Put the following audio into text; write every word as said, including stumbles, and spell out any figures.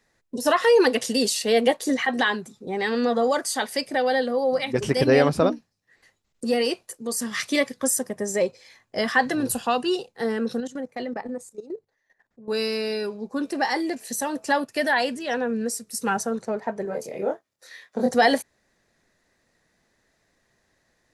بصراحة هي ما جاتليش، هي جات لي لحد عندي، يعني انا ما دورتش على الفكرة ولا اللي هو وقعت جات لك قدامي هديه ولا مثلا؟ كده. يا ريت. بص هحكي لك القصة كانت ازاي. آه، حد من قول. صحابي، آه، ما كناش بنتكلم بقالنا سنين، و... وكنت بقلب في ساوند كلاود كده عادي، انا من الناس اللي بتسمع ساوند كلاود لحد دلوقتي، ايوه. فكنت بقلب